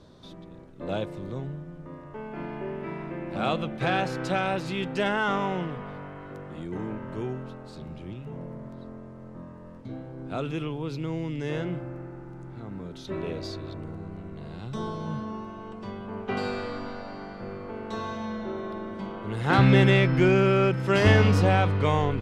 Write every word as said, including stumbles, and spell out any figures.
Life alone, how the past ties you down, the old ghosts and dreams. How little was known then, how much less is known now. And how many good friends have gone